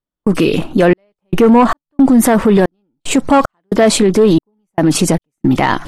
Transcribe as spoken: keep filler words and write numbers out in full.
미국이 연례 대규모 합동군사훈련인 슈퍼 가루다 쉴드 이천이십삼을 시작했습니다.